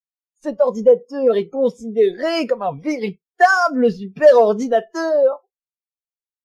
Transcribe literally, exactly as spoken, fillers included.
Cet ordinateur est considéré comme un véritable super ordinateur.